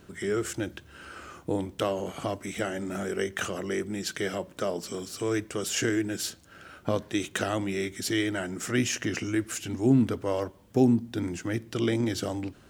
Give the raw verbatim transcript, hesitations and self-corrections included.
geöffnet. Und da habe ich ein Heureka-Erlebnis gehabt. Also so etwas Schönes hatte ich kaum je gesehen. Einen frisch geschlüpften, wunderbar bunten Schmetterling. Es handelt